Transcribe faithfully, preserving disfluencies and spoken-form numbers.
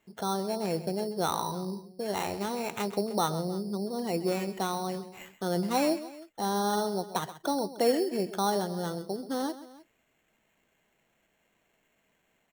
Coi cái này cho nó gọn, với lại nói ai cũng bận, hổng có thời gian coi, mà mình thấy, ờ, một tập có một tiếng thì coi lần lần cũng hết.